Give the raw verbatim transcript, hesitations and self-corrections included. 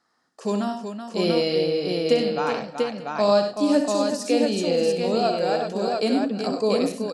kunder, kunder, kunder øh, den vej. Den vej. Og de har to forskellige måder at gøre det på. Enten at gå efter